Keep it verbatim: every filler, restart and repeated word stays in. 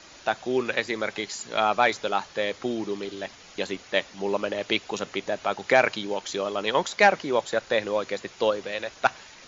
että kun esimerkiksi ää, väistö lähtee puudumille ja sitten mulla menee pikkusen pitempään kuin kärkijuoksijoilla, niin onko kärkijuoksijat tehnyt oikeasti toiveen, että